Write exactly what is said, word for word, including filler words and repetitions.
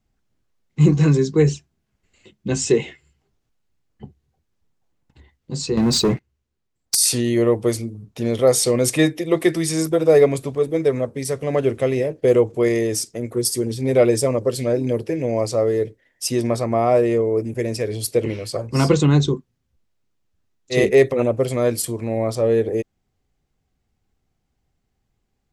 Entonces, pues, no sé, no sé, no sé. Sí, bro, pues tienes razón. Es que ti- lo que tú dices es verdad. Digamos, tú puedes vender una pizza con la mayor calidad, pero pues en cuestiones generales a una persona del norte no va a saber si es masa madre o diferenciar esos términos, Una ¿sabes? persona del sur, Eh, sí. eh, para una persona del sur no va a saber